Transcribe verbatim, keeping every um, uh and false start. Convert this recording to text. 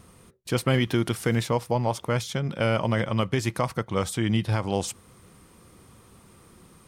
Just maybe to, to finish off, one last question. Uh, on a on a busy Kafka cluster, you need to have a lot of